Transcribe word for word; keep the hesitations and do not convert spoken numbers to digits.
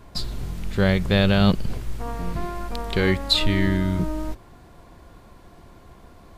Drag that out. Go to